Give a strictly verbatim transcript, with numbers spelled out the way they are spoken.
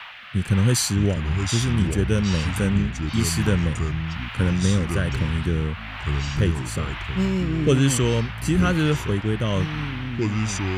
你可能会失望，就是你觉得美跟医师的美可能没有在同一个配置上，嗯，或者是说，其实它就是回归到，或者是说。